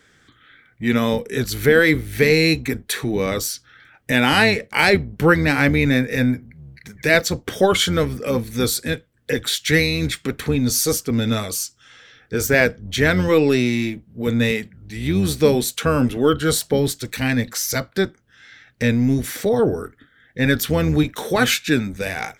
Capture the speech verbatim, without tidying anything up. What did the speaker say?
You know, it's very vague to us. And I I bring that, I mean, and, and that's a portion of, of this exchange between the system and us, is that generally when they use those terms, we're just supposed to kind of accept it and move forward. And it's when we question that